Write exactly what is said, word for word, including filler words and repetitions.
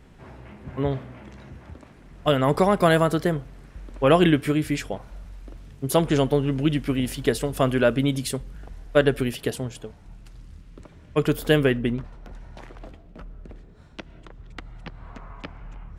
Non. Oh, il y en a encore un qui enlève un totem. Ou alors il le purifie, je crois. Il me semble que j'ai entendu le bruit du purification, enfin de la bénédiction. Pas de la purification, justement. Je crois que le totem va être béni.